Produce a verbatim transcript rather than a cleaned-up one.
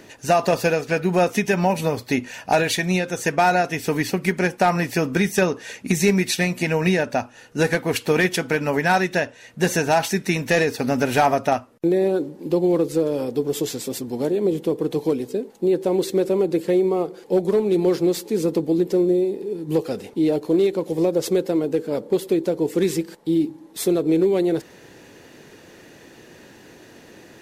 Затоа се разгледуваат сите можности, а решенијата се бараат и со високи представници од Брисел и земји членки на Унијата, за како што рече пред новинарите да се заштити интересот на државата. Не договорот за добрососедство со Бугарија, меѓутоа протоколите, ние таму сметаме дека има огромни можности за дополнителни блокади. И ако ние како влада сметаме дека постои таков ризик и со надминување на